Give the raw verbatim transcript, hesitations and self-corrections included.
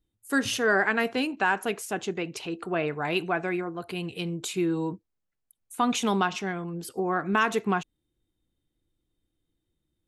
For sure. And I think that's like such a big takeaway, right? Whether you're looking into functional mushrooms or magic mushrooms,